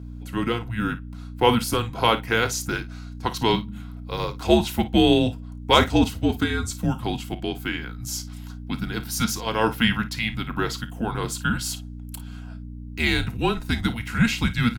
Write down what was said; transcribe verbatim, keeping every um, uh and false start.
Throwdown. We are a father-son podcast that talks about uh, college football by college football fans for college football fans, with an emphasis on our favorite team, the Nebraska Cornhuskers. And one thing that we traditionally do at the